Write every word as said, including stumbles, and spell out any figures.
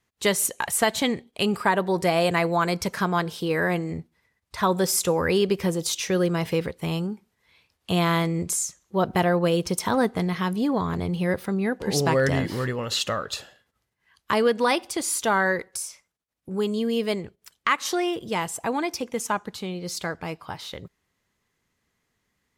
just such an incredible day. And I wanted to come on here and tell the story because it's truly my favorite thing. And what better way to tell it than to have you on and hear it from your perspective? Where do you, where do you want to start? I would like to start when you even, actually, yes, I want to take this opportunity to start by a question.